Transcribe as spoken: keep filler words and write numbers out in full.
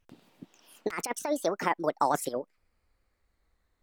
麻雀雖小，卻沒我小。